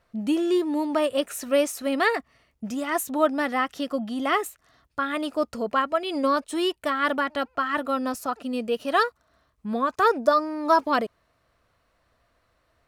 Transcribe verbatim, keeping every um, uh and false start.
दिल्ली मुम्बई एक्सप्रेसवेमा ड्यासबोर्डमा राखिएको गिलास पानीको थोपा पनि नचुही कारबाट पार गर्न सकिने देखेर म त दङ्ग परेँ।